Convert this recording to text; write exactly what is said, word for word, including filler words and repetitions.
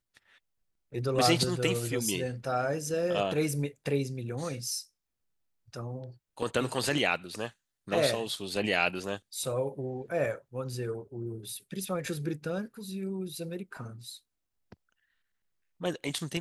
E do Mas a gente lado não tem dos filme, ocidentais é ah, três mi- três milhões. Então, contando com os aliados, né? Não só é, os, os aliados, né? só o, é, vamos dizer, os, principalmente os britânicos e os americanos. Mas a gente não tem